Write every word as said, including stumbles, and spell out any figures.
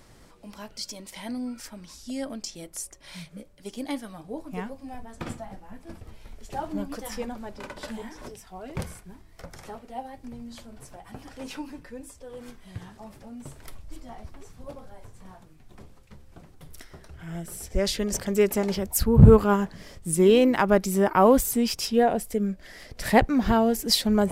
Um praktisch die Entfernung vom Hier und Jetzt. Mhm. Wir gehen einfach mal hoch und ja. wir gucken mal, was uns da erwartet. Ich glaube, mal kurz hier nochmal den Schritt ja. des Holz. Ne? Ich glaube, da warten nämlich schon zwei andere junge Künstlerinnen ja. auf uns, die da etwas vorbereitet haben. Ah, sehr schön, das können Sie jetzt ja nicht als Zuhörer sehen, aber diese Aussicht hier aus dem Treppenhaus ist schon mal